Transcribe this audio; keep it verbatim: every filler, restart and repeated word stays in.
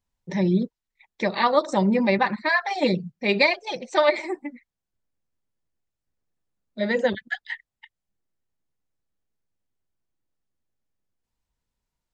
Thấy kiểu ao ước giống như mấy bạn khác ấy, thấy ghét ấy, xong rồi rồi bây giờ vẫn-